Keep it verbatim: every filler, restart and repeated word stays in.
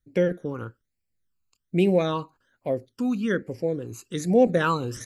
third quarter. Meanwhile, our full year performance is more balanced